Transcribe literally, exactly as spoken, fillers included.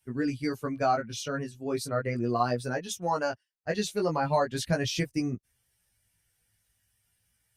to really hear from God or discern his voice in our daily lives. And I just want to, I just feel in my heart just kind of shifting